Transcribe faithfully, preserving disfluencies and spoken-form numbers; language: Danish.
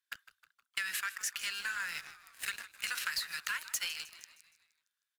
Jeg vil faktisk hellere, øh, eller faktisk høre dig tale.